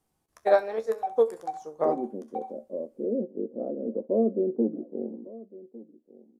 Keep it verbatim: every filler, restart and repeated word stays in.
Ja, dann nehme ich den Publikumsjoker. Okay, wir fragen sofort den Publikum. Den Publikum.